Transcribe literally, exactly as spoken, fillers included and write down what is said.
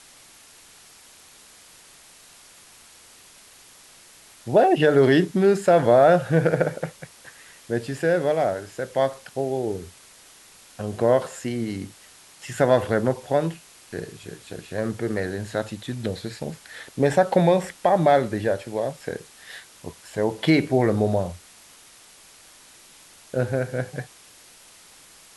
Ouais, j'ai le rythme, ça va. Mais tu sais, voilà, je sais pas trop encore si, si ça va vraiment prendre. J'ai j'ai- j'ai- j'ai un peu mes incertitudes dans ce sens. Mais ça commence pas mal déjà, tu vois. C'est, c'est OK pour le moment.